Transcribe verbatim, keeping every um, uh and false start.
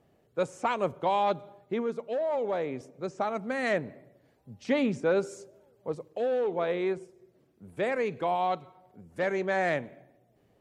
The Son of God, he was always the Son of Man. Jesus was always very God, very man.